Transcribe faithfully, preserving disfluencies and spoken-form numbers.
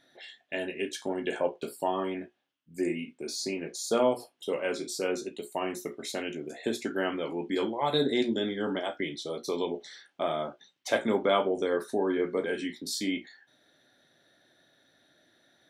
and it's going to help define the, the scene itself. So as it says, it defines the percentage of the histogram that will be allotted a linear mapping. So it's a little uh, techno-babble there for you, but as you can see,